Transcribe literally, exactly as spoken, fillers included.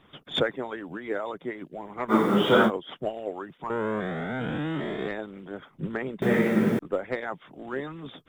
Secondly, reallocate one hundred percent of small refineries and maintain the half R I Ns